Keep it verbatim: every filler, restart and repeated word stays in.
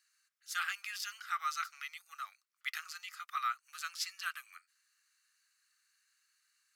जाहांगीरजों हाबा जाखांनायनि उनाव बिथांजोनि खाफाला मोजांसिन जादोंमोन।